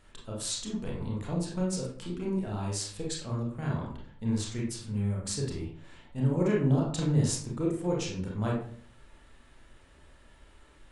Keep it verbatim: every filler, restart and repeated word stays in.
of stooping in consequence of keeping the eyes fixed on the ground in the streets of New York City in order not to miss the good fortune that might